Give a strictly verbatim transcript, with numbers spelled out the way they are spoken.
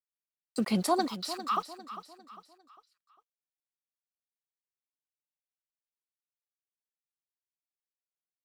좀 괜찮은 가수인가?